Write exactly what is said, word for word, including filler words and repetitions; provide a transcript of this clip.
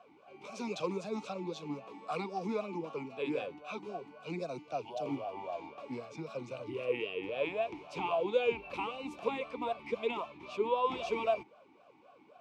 항상 저는 생각하는 것은 안 하고 후회하는 것보다는 예, 예, 하고 하는 게 낫다. 저는 예, 생각하는 사람이에요. 예, 예, 예. 자, 오늘 강한 스파이크만큼이나 시원시원한